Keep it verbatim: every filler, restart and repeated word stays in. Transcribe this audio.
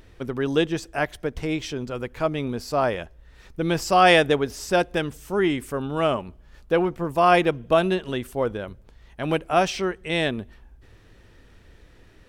with the religious expectations of the coming Messiah, the Messiah that would set them free from Rome, that would provide abundantly for them, and would usher in